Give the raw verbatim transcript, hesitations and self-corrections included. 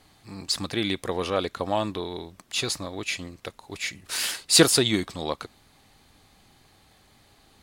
смотрели и провожали команду. Честно, очень так, очень... Сердце ёйкнуло.